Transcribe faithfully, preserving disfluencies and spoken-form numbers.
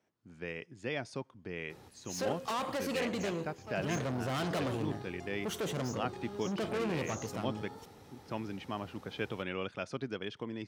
וזה יעסוק בצומות ובהפחתת תהליך התאכלות על ידי פרקטיקות של צומות, וצום זה נשמע משהו קשה, טוב, אני לא הולך לעשות את זה, אבל יש כל מיני